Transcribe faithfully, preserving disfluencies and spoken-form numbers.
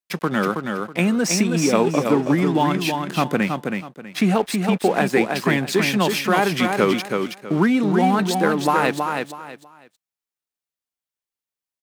entrepreneur, and the C E O of the Relaunch Company. She helps people as a transitional strategy coach relaunch their lives